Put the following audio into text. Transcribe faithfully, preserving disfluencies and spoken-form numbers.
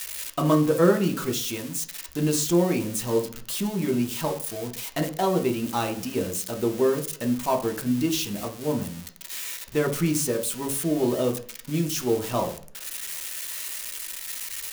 Among the early Christians, the Nestorians held peculiarly helpful and elevating ideas of the worth and proper condition of woman. Their precepts were full of mutual help,